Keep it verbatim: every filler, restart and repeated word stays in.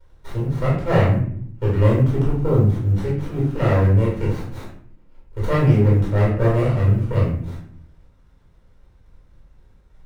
Since that time, they've learned to do poems and six with flour in their fists, but only when tried by their own friends.